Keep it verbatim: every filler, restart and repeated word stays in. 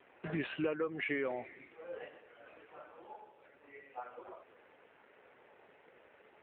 Du slalom géant.